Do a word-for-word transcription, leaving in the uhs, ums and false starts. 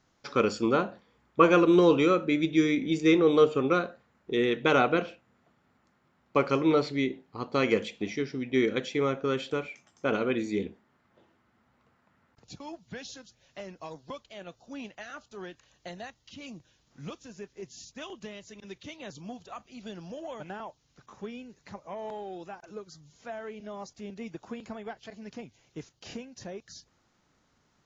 arasında. Bakalım ne oluyor. Bir videoyu izleyin, ondan sonra e, beraber bakalım nasıl bir hata gerçekleşiyor. Şu videoyu açayım arkadaşlar. Beraber izleyelim. Two bishops and a rook and a queen after it, and that king looks as if it's still dancing, and the king has moved up even more. And now the queen, come, oh, that looks very nasty indeed. The queen coming back, checking the king. If king takes,